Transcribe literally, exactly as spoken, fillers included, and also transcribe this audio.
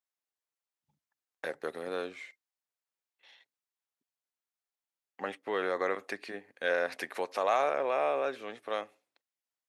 É, pior que é verdade. Mas, pô, eu agora vou ter que, é, ter que voltar lá lá lá de longe pra